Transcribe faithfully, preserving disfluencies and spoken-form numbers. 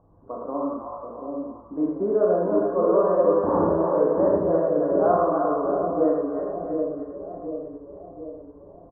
Patrón, patrón, vestido de mil colores, esencias que le daban a los